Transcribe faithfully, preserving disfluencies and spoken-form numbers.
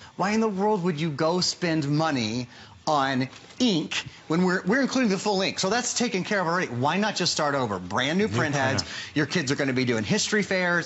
Why in the world would you go spend money on ink when we're, we're including the full ink? So that's taken care of already. Why not just start over? Brand new print heads. Your kids are going to be doing history fairs.